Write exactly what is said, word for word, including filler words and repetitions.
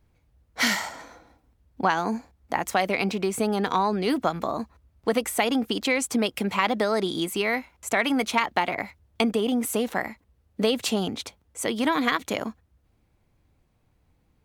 Well, that's why they're introducing an all-new Bumble, with exciting features to make compatibility easier, starting the chat better, and dating safer. They've changed, so you don't have to.